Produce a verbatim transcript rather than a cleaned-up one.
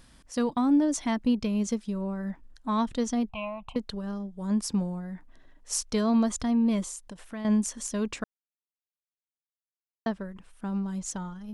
So on those happy days of yore, oft as I dare to dwell once more, still must I miss the friends so true severed from my side.